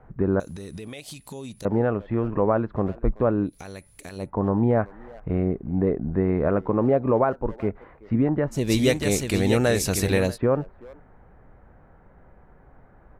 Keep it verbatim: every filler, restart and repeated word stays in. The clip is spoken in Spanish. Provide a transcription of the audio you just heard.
de, la, de, de México y también a los C E Os globales con respecto al, a, la, a la economía eh, de, de a la economía global, porque si bien ya se veía, si bien ya que, se que venía una desaceleración,